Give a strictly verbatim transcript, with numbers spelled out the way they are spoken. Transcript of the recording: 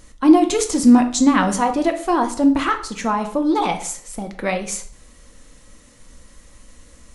"I know just as much now as I did at first, and perhaps a trifle less," said Grace.